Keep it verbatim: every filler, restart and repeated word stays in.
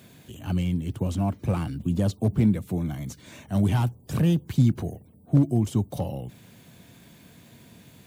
I mean, it was not planned. We just opened the phone lines, and we had three people who also called.